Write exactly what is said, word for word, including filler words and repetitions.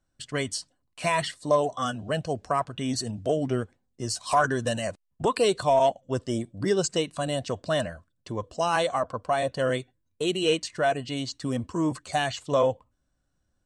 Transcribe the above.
rates, cash flow on rental properties in Boulder is harder than ever. Book a call with the Real Estate Financial Planner to apply our proprietary eighty-eight strategies to improve cash flow